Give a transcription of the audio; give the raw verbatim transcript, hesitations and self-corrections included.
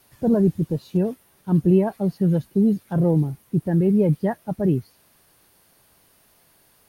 Per la Diputació, amplià els seus estudis a Roma i també viatjà a París.